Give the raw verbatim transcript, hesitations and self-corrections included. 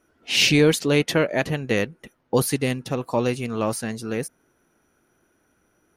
Shears later attended Occidental College in Los Angeles.